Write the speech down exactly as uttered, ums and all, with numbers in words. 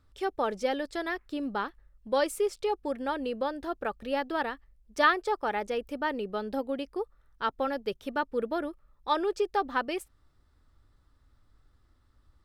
ମୁଖ୍ୟ ପର୍ଯ୍ୟାଲୋଚନା କିମ୍ବା ବୈଶିଷ୍ଟ୍ୟପୂର୍ଣ୍ଣ ନିବନ୍ଧ ପ୍ରକ୍ରିୟା ଦ୍ୱାରା ଯାଞ୍ଚ କରାଯାଇଥିବା ନିବନ୍ଧଗୁଡ଼ିକୁ ଆପଣ ଦେଖିବା ପୂର୍ବରୁ ଅନୁଚିତ ଭାବେ